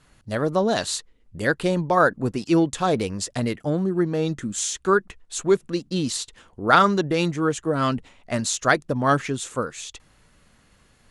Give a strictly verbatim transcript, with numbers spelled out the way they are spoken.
Nevertheless, there came Bart with the ill tidings, and it only remained to skirt swiftly east, round the dangerous ground, and strike the marshes first.